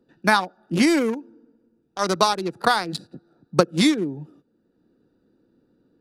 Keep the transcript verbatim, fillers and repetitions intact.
Now, you are the body of Christ, but you